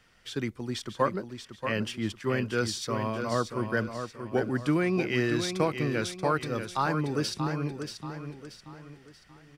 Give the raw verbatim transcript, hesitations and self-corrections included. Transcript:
City Police Department, Police Department and she has joined us joined on us our program. Our program. What we're doing what is we're doing talking is as part of I'm Listening. Listening, listening, listening.